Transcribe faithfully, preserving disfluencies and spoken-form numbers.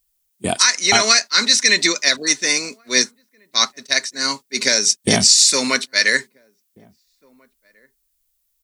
Yeah. I, you know I, what? I'm just going to do everything with talk to text now because yeah. it's so much better.